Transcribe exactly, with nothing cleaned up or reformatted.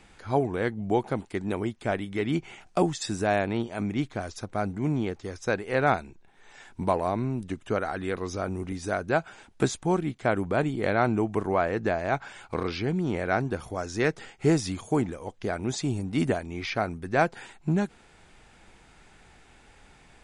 هەوڵێک بۆ کەمکردنەوەی کاریگەری ئەو سزایانەی ئەمریکا سەپاندوونیەتە سەر ئێران. بەڵام دکتۆر عەلی ڕەزا نووریزادە پسپۆڕی کاروباری ئێران لەو بڕوایەدایە ڕژێمی ئێران دەخوازێت هێزی خۆی لە ئۆقیانوسی هەندیدا نیشان بدات نەک